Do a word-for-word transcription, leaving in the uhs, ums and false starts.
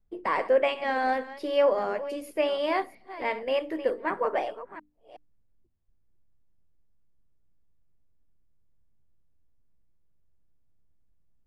Hiện tại tôi đang ờ, treo ở trên xe á, là nên tôi tự móc quá bạn.